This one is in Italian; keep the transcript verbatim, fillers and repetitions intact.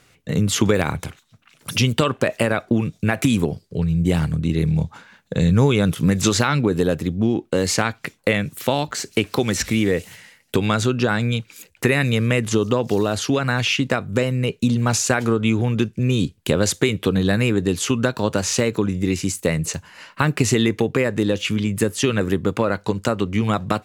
insuperata. Jim Thorpe era un nativo, un indiano diremmo eh, noi, mezzosangue della tribù eh, Sac and Fox, e come scrive Tommaso Giagni, tre anni e mezzo dopo la sua nascita avvenne il massacro di Wounded Knee, che aveva spento nella neve del Sud Dakota secoli di resistenza. Anche se l'epopea della civilizzazione avrebbe poi raccontato di una battaglia